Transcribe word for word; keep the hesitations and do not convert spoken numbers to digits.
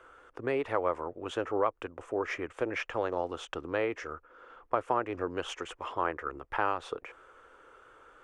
The maid, however, was interrupted before she had finished telling all this to the Major by finding her mistress behind her in the passage.